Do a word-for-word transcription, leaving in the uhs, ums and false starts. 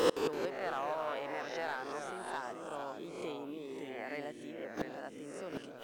dove però emergeranno senz'altro i temi relativi all'attenzione che